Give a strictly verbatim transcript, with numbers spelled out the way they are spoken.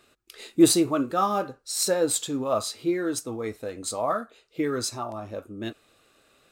You see, when God says to us, here is the way things are, here is how I have meant,